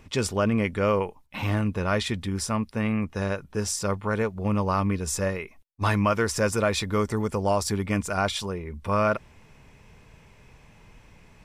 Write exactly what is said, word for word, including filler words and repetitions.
just letting it go, and that I should do something that this subreddit won't allow me to say. My mother says that I should go through with the lawsuit against Ashley, but